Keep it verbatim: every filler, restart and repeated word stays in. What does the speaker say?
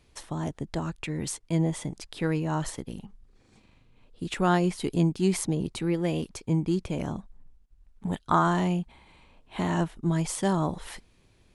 the doctor's innocent curiosity. He tries to induce me to relate in detail what I have myself